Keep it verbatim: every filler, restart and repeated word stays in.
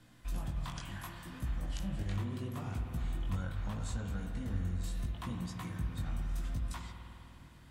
Sounds like a movie they bought, but all it says right there is penis gear. So